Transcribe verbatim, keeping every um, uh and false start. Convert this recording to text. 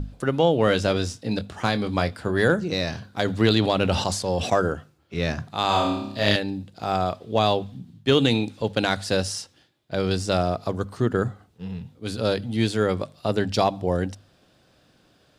comfortable, whereas I was in the prime of my career. Yeah. I really wanted to hustle harder. Yeah. Um, and uh, while building Open Access, I was uh, a recruiter. Mm. I was a user of other job boards.